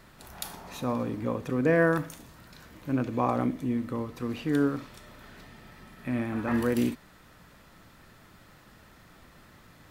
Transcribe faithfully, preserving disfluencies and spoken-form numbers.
So you go through there, then at the bottom you go through here, and I'm ready.